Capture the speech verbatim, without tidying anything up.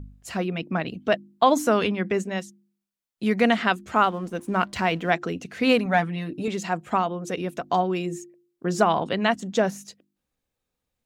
It's how you make money. But also in your business, you're going to have problems that's not tied directly to creating revenue. You just have problems that you have to always resolve. And that's just